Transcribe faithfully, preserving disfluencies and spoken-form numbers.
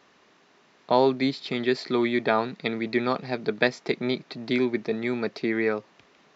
all these changes slow you down and we do not have the best technique to deal with the new material